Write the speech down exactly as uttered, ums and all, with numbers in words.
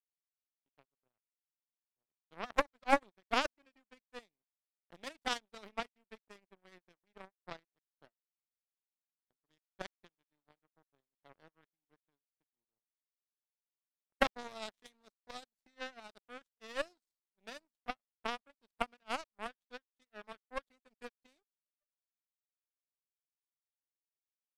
So our hope is always that God's going to do big things. And many times, though, he might do big things in ways that we don't quite expect. And so we expect him to do wonderful things, however he wishes to do them. A couple uh, shameless plugs here. Uh, the first is the men's co- conference is coming up March thirteenth or March fourteenth and fifteenth.